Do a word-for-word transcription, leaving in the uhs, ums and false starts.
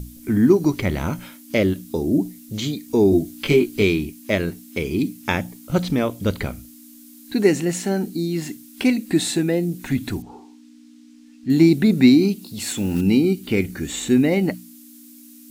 logokala, L O G O K A L A, at hotmail dot com. Today's lesson is quelques semaines plus tôt. Les bébés qui sont nés quelques semaines